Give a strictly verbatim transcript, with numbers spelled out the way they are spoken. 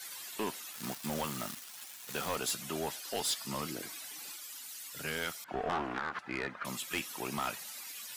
upp mot molnen. Det hördes ett dovt åskmuller. Rök och ånga steg från sprickor i mark.